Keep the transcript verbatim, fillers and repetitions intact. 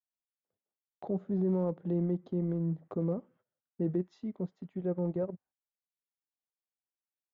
Confusément appelés Meke Menkoma, les Betsi constituent l'avant-garde.